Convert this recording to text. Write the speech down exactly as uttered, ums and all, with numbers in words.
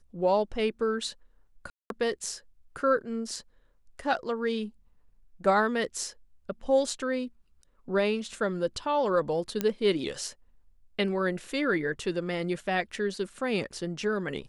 wallpapers, carpets, curtains, cutlery, garments, upholstery, ranged from the tolerable to the hideous, and were inferior to the manufactures of France and Germany.